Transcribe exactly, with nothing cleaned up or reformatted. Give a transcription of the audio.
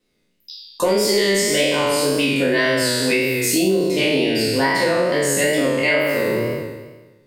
Consonants may also be pronounced with simultaneous lateral and central airflow.